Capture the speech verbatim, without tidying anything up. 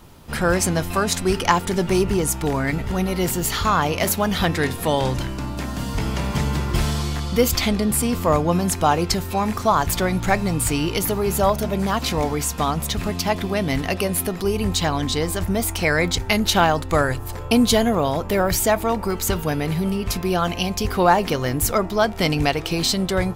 Occurs in the first week after the baby is born, when it is as high as one hundred fold. This tendency for a woman's body to form clots during pregnancy is the result of a natural response to protect women against the bleeding challenges of miscarriage and childbirth. In general, there are several groups of women who need to be on anticoagulants or blood thinning medication during